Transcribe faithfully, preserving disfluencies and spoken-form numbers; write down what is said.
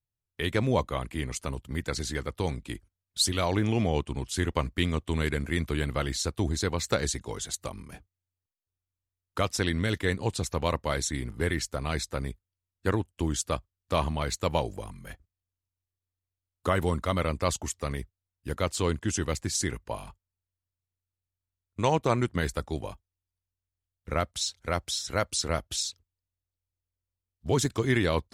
Eikä muakaan kiinnostanut, mitä se sieltä tonki, sillä olin lumoutunut Sirpan pingottuneiden rintojen välissä tuhisevasta esikoisestamme. Katselin melkein otsasta varpaisiin veristä naistani ja ruttuista, tahmaista vauvaamme. Kaivoin kameran taskustani ja katsoin kysyvästi Sirpaa. No otan nyt meistä kuva. Raps, raps, raps, raps. Voisitko Irja ottaa